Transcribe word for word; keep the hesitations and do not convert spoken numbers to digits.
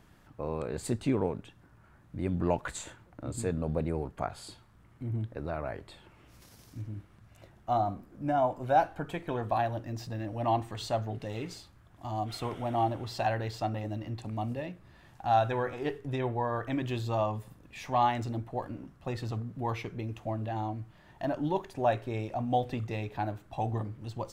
or a city road being blocked and mm-hmm. said nobody will pass. Mm-hmm. Is that right? Mm-hmm. um, now, that particular violent incident, it went on for several days. Um, so it went on, it was Saturday, Sunday, and then into Monday. Uh, there were it, there were images of shrines and important places of worship being torn down, and it looked like a, a multi-day kind of pogrom is what